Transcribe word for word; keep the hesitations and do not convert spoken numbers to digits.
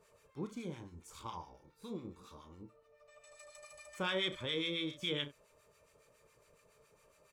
不见草纵横，栽培见